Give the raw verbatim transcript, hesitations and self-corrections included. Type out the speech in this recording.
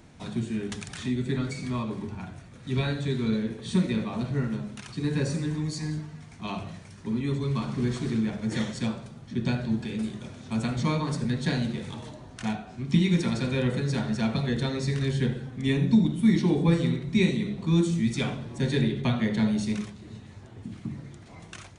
啊，就是是一个非常奇妙的舞台。一般这个盛典完了事儿呢，今天在新闻中心啊，我们乐婚吧特别设计了两个奖项是单独给你的啊，咱们稍微往前面站一点啊。来，我们第一个奖项在这儿分享一下，颁给张艺兴的是年度最受欢迎电影歌曲奖，在这里颁给张艺兴。